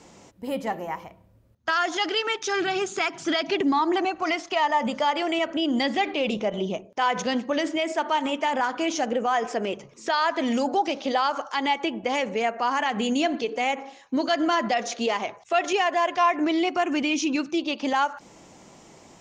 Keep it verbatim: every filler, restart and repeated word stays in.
भेजा गया है। ताजनगरी में चल रहे सेक्स रैकेट मामले में पुलिस के आला अधिकारियों ने अपनी नजर टेढ़ी कर ली है। ताजगंज पुलिस ने सपा नेता राकेश अग्रवाल समेत सात लोगों के खिलाफ अनैतिक देह व्यापार अधिनियम के तहत मुकदमा दर्ज किया है। फर्जी आधार कार्ड मिलने पर विदेशी युवती के खिलाफ